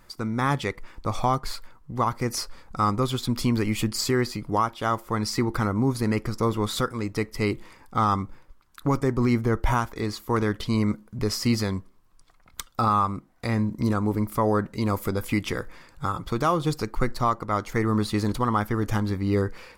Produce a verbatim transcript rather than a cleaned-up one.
So the Magic, the Hawks, Rockets, um, those are some teams that you should seriously watch out for and see what kind of moves they make, because those will certainly dictate um, what they believe their path is for their team this season. Um, and, you know, moving forward, you know, for the future. Um, so that was just a quick talk about trade rumor season. It's one of my favorite times of year